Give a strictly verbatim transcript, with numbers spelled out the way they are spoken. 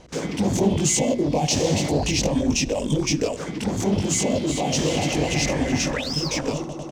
Trovão do som, o batidão que conquista a multidão, multidão. Trovão do som, o batidão que conquista a multidão, multidão.